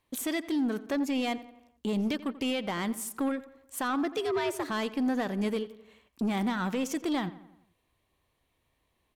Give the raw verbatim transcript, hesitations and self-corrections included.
മത്സരത്തിൽ നൃത്തം ചെയ്യാൻ എന്റെ കുട്ടിയെ ഡാൻസ് സ്കൂൾ സാമ്പത്തികമായി സഹായിക്കുന്നതറിഞ്ഞതിൽ ഞാൻ ആവേശത്തിലാണ്.